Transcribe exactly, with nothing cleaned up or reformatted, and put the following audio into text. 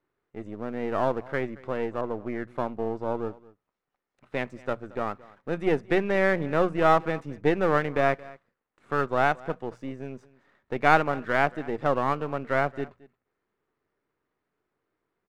is you eliminate all the crazy plays, all the weird fumbles, all the fancy stuff is gone. Lindsey has been there. He knows the offense. He's been the running back for the last couple of seasons. They got him undrafted. They've held on to him undrafted.